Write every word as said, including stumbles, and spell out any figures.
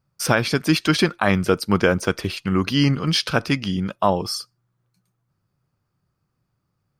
zeichnet sich durch den Einsatz modernster Technologien und Strategien aus.